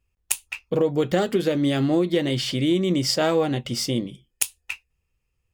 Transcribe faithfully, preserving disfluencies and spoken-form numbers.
Robo tatu za mia moja na ishirini ni sawa na tisini.